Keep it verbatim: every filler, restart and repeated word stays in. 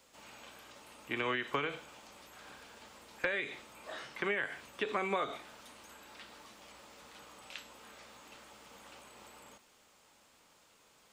You know where you put it? Hey, come here, get my mug.